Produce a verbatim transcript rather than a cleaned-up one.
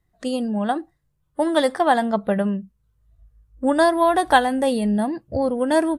சக்தியின் மூலம் உங்களுக்கு வழங்கப்படும். உணர்வோடு கலந்த எண்ணம் ஓர் உணர்வு